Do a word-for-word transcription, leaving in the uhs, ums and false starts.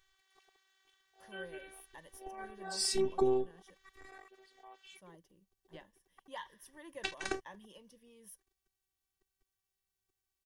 careers, and it's through the Cinco. Society. Yes. Yeah, it's a really good one. Um, he interviews